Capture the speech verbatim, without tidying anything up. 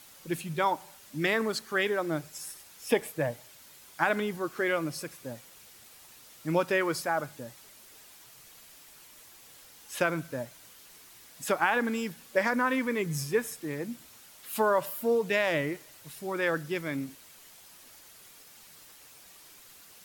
But if you don't, man was created on the sixth day. Adam and Eve were created on the sixth day. And what day was Sabbath day? Seventh day. So Adam and Eve, they had not even existed for a full day before they are given